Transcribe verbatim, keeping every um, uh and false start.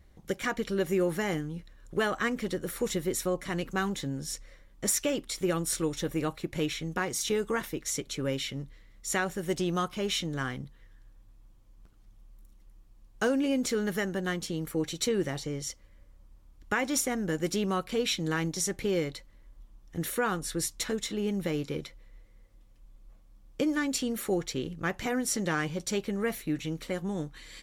the capital of the Auvergne, well anchored at the foot of its volcanic mountains, escaped the onslaught of the occupation by its geographic situation, south of the demarcation line. Only until November nineteen forty-two, that is. By December, the demarcation line disappeared, and France was totally invaded. In nineteen forty, my parents and I had taken refuge in Clermont,